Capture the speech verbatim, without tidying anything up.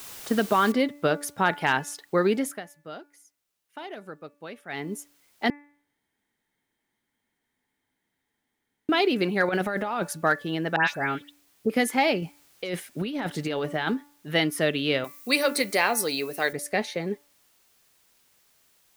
to the Bonded Books podcast, where we discuss books, fight over book boyfriends, and you might even hear one of our dogs barking in the background. Because hey, if we have to deal with them, then so do you. We hope to dazzle you with our discussion.